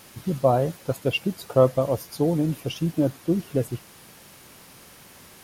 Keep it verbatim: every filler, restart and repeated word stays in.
Hierbei, dass der Stützkörper aus Zonen verschiedener Durchlässigkeit